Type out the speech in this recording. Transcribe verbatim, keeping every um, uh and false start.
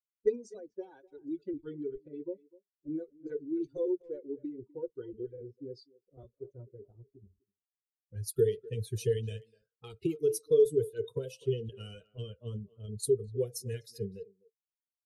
things like that that we can bring to the table, and that, that we hope that will be incorporated as this uh, puts out their document. That's great. Thanks for sharing that. Uh, Pete, let's close with a question uh, on, on, on sort of what's next in the,